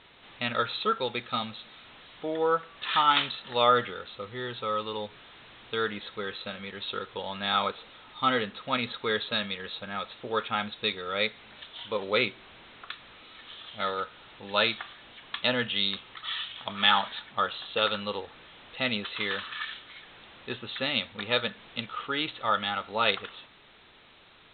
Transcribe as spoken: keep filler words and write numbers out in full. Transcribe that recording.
and our circle becomes four times larger. So here's our little thirty square centimeter circle, and now it's one hundred twenty square centimeters, so now it's four times bigger, right? But wait, our light energy amount, our seven little pennies here, is the same. We haven't increased our amount of light. It's